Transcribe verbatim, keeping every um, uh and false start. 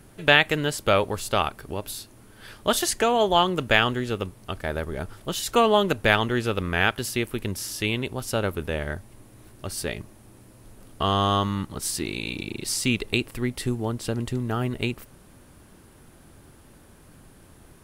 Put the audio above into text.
Back in this boat, we're stuck. Whoops. Let's just go along the boundaries of the... Okay, there we go. Let's just go along the boundaries of the map to see if we can see any... What's that over there? Let's see. Um, let's see. Seed eight three two one seven two nine eight...